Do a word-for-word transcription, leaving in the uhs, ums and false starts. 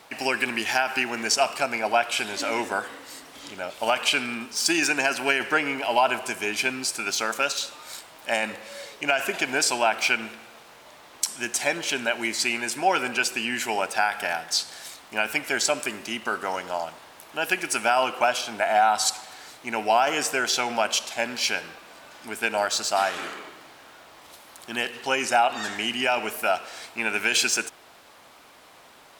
People are going to be happy when this upcoming election is over. You know, election season has a way of bringing a lot of divisions to the surface. And, you know, I think in this election, the tension that we've seen is more than just the usual attack ads. You know, I think there's something deeper going on. And I think it's a valid question to ask, you know, why is there so much tension within our society? And it plays out in the media with the, you know, the vicious attacks